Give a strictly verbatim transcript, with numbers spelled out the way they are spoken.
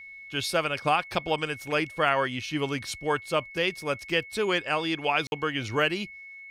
Just seven o'clock, couple of minutes late for our Yeshiva League sports updates. Let's get to it. Elliot Weiselberg is ready